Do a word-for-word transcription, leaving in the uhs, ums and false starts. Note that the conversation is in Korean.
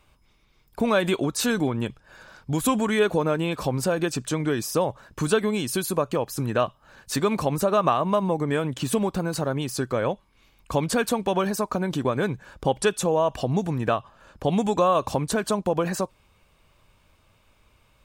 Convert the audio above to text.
콩 아이디 오칠구오님, 무소불위의 권한이 검사에게 집중돼 있어 부작용이 있을 수밖에 없습니다. 지금 검사가 마음만 먹으면 기소 못하는 사람이 있을까요? 검찰청법을 해석하는 기관은 법제처와 법무부입니다. 법무부가 검찰청법을 해석